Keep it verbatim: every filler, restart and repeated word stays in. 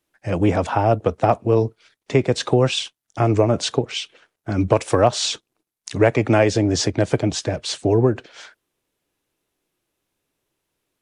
uh, we have had, but that will take its course and run its course. Um, but for us, recognising the significant steps forward